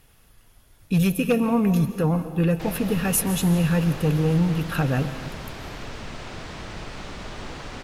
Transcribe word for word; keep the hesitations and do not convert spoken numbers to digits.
Il est également militant de la Confédération générale italienne du travail.